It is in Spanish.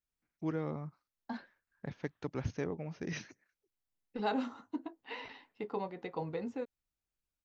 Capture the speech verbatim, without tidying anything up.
Puro efecto placebo, como se dice. Claro, que es como que te convence.